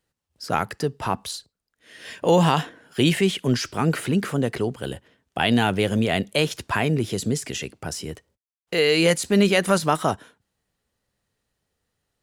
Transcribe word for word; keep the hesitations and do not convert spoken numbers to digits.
sagte Paps. »Oha«, rief ich und sprang flink von der Klobrille. Beinahe wäre mir ein echt peinliches Missgeschick passiert. Äh, »Jetzt bin ich etwas wacher«,